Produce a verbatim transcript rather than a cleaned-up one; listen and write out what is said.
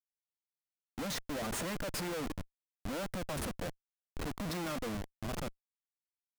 もしくは生活用具、ノートパソコン、食事などを合わさる。